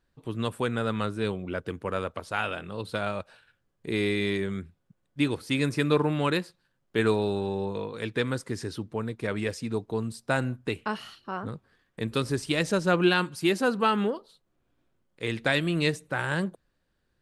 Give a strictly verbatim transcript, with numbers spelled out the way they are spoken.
pues no fue nada más de un- la temporada pasada, ¿no? O sea, eh, digo, siguen siendo rumores, pero el tema es que se supone que había sido constante, Ajá. ¿no? Entonces, si a esas hablamos, si a esas vamos, el timing es tan